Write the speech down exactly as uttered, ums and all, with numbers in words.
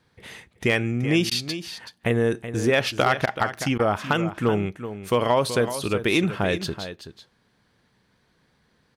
der nicht, der nicht eine, eine sehr starke, sehr starke aktive, aktive Handlung, Handlung voraussetzt oder beinhaltet, beinhaltet.